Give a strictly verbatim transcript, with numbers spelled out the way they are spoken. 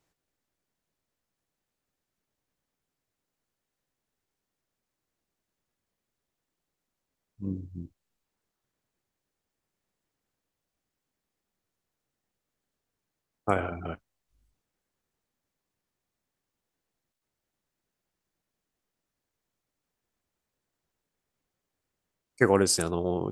うん。はいはいはい。結構あれですね、あの、